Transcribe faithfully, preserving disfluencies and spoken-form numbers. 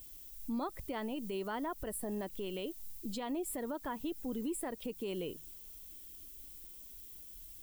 मग त्याने देवाला प्रसन्न केले, ज्याने सर्व काही पूर्वीसारखे केले.